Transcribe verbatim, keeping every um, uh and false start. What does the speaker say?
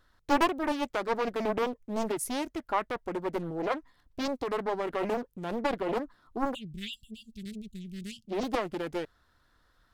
தொடர்புடைய தகவல்களுடன் நீங்கள் சேர்த்து காட்டப்படுவதன் மூலம் பின்தொடர்பவர்களும் நண்பர்களும் உங்கள் பிராண்டுடன் தொடர்பு கொள்வது எளிதாகிறது.